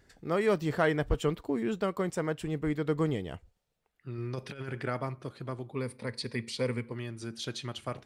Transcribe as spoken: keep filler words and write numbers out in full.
No i odjechali na początku i już do końca meczu nie byli do dogonienia. No trener Graban to chyba w ogóle w trakcie tej przerwy pomiędzy trzecim a czwartym